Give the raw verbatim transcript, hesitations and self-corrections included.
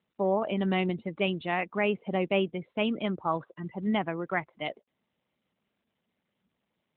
for, in a moment of danger, Grace had obeyed this same impulse and had never regretted it.